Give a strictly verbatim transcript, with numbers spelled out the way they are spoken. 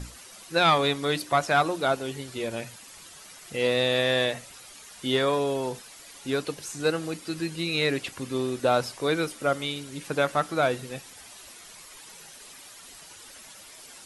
Não, o meu espaço é alugado hoje em dia, né? É... E eu... E eu tô precisando muito do dinheiro, tipo, do, das coisas pra mim ir fazer a faculdade, né?